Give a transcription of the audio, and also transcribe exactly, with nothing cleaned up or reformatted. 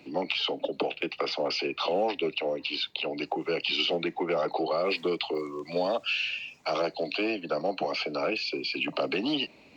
qui sont comportés de façon assez étrange, d'autres qui ont, qui, qui ont découvert, qui se sont découverts un courage, d'autres moins. À raconter, évidemment, pour un scénariste, c'est, c'est du pain béni.